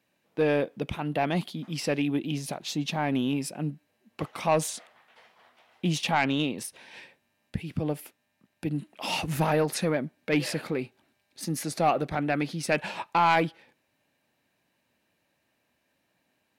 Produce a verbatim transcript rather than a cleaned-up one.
the the pandemic. He, he said he he's actually Chinese, and because he's Chinese, people have been oh, vile to him, basically, since the start of the pandemic. He said, I